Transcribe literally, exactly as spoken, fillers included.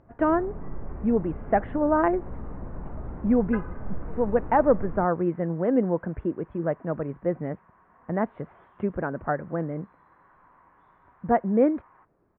on, you will be sexualized, you will be, for whatever bizarre reason, women will compete with you like nobody's business, and that's just stupid on the part of women. But men